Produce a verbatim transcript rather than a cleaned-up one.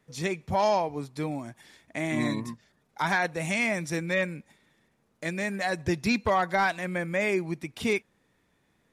Jake Paul was doing. And mm-hmm. I had the hands, and then and then as the deeper I got in M M A with the kick,